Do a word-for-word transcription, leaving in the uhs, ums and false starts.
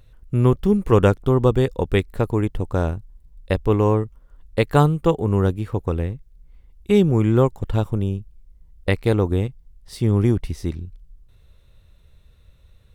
নতুন প্ৰডাক্টৰ বাবে অপেক্ষা কৰি থকা এপলৰ একান্ত অনুৰাগীসকলে এই মূল্যৰ কথা শুনি একেলগে চিঞৰি উঠিছিল।